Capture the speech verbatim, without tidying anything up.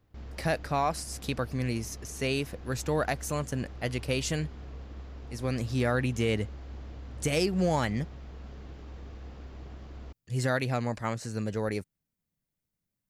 cut costs, keep our communities safe, restore excellence in education is one that he already did. Day one, he's already held more promises than the majority of